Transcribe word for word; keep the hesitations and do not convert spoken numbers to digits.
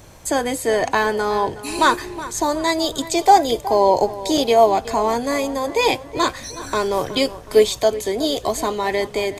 そうです。あの、まあ、そんなに一度にこう、大きい量は買わないので、まあ、あの、リュック一つに収まる程